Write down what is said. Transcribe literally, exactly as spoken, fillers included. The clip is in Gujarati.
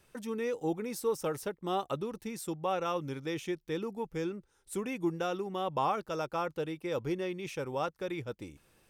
નાગાર્જુને ઓગણીસસો સડસઠમાં અદુર્થી સુબ્બા રાવ નિર્દેશિત તેલુગુ ફિલ્મ સુડીગુન્ડાલુમાં બાળ કલાકાર તરીકે અભિનયની શરૂઆત કરી હતી.